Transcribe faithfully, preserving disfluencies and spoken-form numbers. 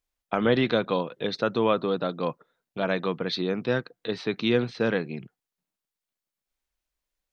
Amerikako Estatu Batuetako garaiko presidenteak ez zekien zer egin.